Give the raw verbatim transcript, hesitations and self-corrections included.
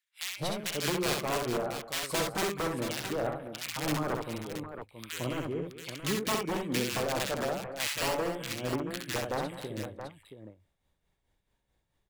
ᱦᱮᱸ ᱟᱹᱰᱤ ᱱᱟᱯᱟᱭ ᱜᱮᱭᱟ ᱥᱚᱨᱠᱟᱨᱤ ᱵᱚᱱ ᱢᱮᱱ ᱜᱮᱭᱟ ᱟᱭᱢᱟ ᱨᱚᱠᱚᱢ ᱜᱮ ᱚᱱᱟᱜᱮ ᱱᱤᱛᱚᱜ ᱵᱚᱱ ᱧᱮᱞ ᱵᱟᱲᱟ ᱟᱠᱟᱫᱟ ᱫᱟᱨᱮ ᱱᱟᱹᱲᱤ ᱜᱟᱰᱟ ᱪᱮᱬᱮ